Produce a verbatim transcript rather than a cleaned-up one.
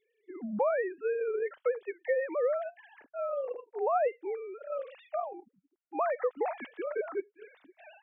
buy the expensive camera. Uh, lighting, uh, sound, microphone.